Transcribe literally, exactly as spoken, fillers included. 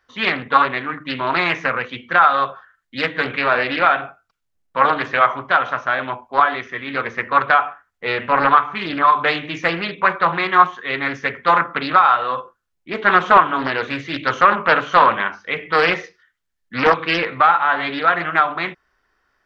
por ciento en el último mes registrado. ¿Y esto en qué va a derivar? ¿Por dónde se va a ajustar? Ya sabemos cuál es el hilo que se corta eh, por lo más fino. veintiséis mil puestos menos en el sector privado. Y esto no son números, insisto, son personas. Esto es lo que va a derivar en un aumento